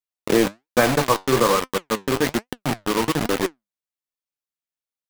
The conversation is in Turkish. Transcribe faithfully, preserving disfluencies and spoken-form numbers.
E, bende hazır da var. Hazırda olur mu böyle?